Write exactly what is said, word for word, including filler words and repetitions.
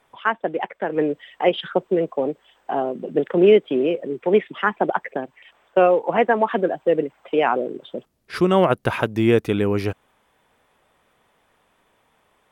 محاسبة أكثر من أي شخص منكم بالكوميونتي. البوليس محاسبة أكثر، وهذا واحد الأسباب اللي فت فيها على الشرطة. شو نوع التحديات اللي واجهت؟